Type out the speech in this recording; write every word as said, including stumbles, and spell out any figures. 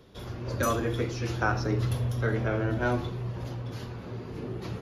Skeleton fixtures cost like thirty-five hundred pounds.